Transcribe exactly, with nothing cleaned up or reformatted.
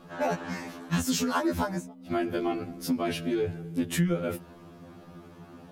Hast du schon angefangen? Ich meine, wenn man zum Beispiel eine Tür öffnet.